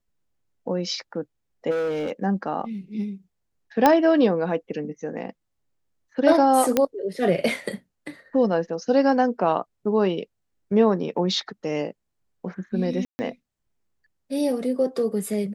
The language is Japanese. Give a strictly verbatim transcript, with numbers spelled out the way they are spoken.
美味しくって、なんか、うんうん。フライドオニオンが入ってるんですよね。それあ、が、すごいおしゃれ。そうなんですよ。それがなんか、すごい妙に美味しくて、おすすめです。うん。えー、ありがとうございます。